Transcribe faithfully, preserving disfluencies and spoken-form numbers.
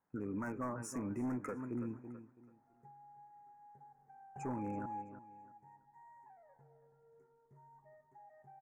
หรือไม่ก็สิ่งที่มันเกิดขึ้นช่วงนี้